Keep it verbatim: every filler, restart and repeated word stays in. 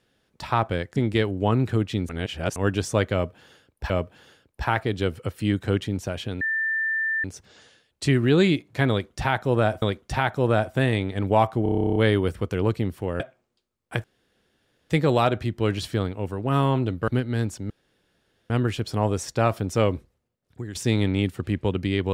topic, you can get one coaching finish or just like a, a package of a few coaching sessions to really kind of like tackle that, like tackle that thing and walk away with what they're looking for. I think a lot of people are just feeling overwhelmed and commitments and memberships and all this stuff. And so we're seeing a need for people to be able